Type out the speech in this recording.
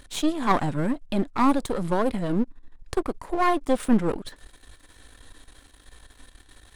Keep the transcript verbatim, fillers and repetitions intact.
She, however, in order to avoid him, took a quite different route.